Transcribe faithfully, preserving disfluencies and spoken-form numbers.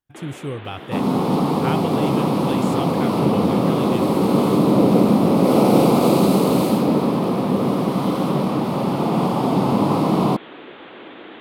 Too sure about that. I believe it plays some kind of role. I really do.